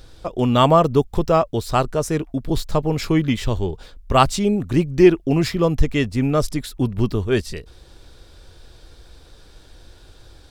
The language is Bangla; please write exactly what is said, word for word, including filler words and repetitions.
ও নামার দক্ষতা ও সার্কাসের উপস্থাপনশৈলী সহ প্রাচীন গ্রীকদের অনুশীলন থেকে জিমন্যাস্টিক্স উদ্ভূত হয়েছে।